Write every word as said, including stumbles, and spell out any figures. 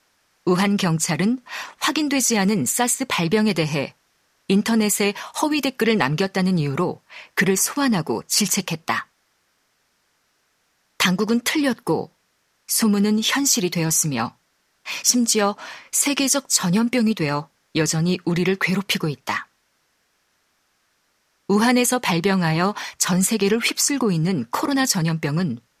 우한 경찰은 확인되지 않은 사스 발병에 대해 인터넷에 허위 댓글을 남겼다는 이유로 그를 소환하고 질책했다. 당국은 틀렸고 소문은 현실이 되었으며 심지어 세계적 전염병이 되어 여전히 우리를 괴롭히고 있다. 우한에서 발병하여 전 세계를 휩쓸고 있는 코로나 전염병은